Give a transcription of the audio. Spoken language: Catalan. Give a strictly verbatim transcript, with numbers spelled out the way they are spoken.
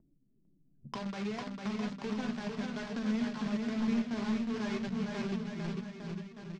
Com veiem, el discurs està exactament amb el que hem vist abans d'una